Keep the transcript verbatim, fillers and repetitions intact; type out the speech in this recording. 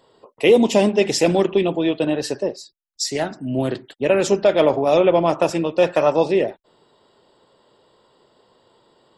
Que haya mucha gente que se ha muerto y no ha podido tener ese test. Se ha muerto. Y ahora resulta que a los jugadores les vamos a estar haciendo test cada dos días.